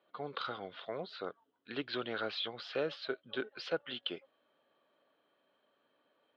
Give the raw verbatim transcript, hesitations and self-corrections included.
Contraire en France, l'exonération cesse de s'appliquer.